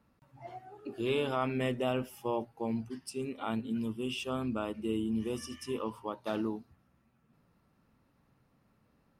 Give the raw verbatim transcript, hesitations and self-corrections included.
Graham Medal for Computing and Innovation by the University of Waterloo.